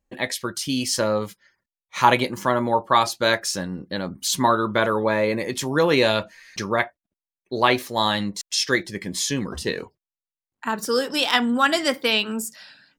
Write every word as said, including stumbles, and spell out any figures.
expertise of how to get in front of more prospects and in a smarter, better way. And it's really a direct lifeline straight to the consumer too. Absolutely. And one of the things